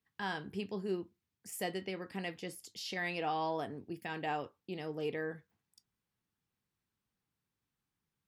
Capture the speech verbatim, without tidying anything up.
um, people who said that they were kind of just sharing it all. And we found out, you know, later